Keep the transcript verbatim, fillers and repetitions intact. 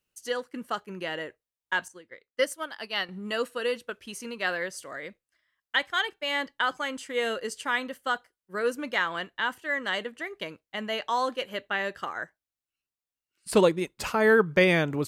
Still can fucking get it. Absolutely great. This one, again, no footage, but piecing together a story. Iconic band Alkaline Trio is trying to fuck Rose McGowan after a night of drinking, and they all get hit by a car. So, like, the entire band was